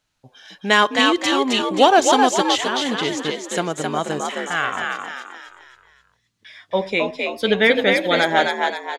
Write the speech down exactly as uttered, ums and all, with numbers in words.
Now, can now, you tell me, tell me what are some what of the challenges that some of the mothers have? have? Okay, okay. So the very, so the very first, first one I had, I had